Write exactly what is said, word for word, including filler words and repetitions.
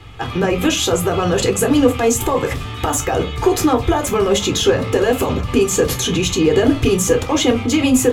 Najwyższa zdawalność egzaminów państwowych. Pascal, Kutno, Plac Wolności trzy. Telefon pięćset trzydzieści jeden pięćset osiem dziewięćset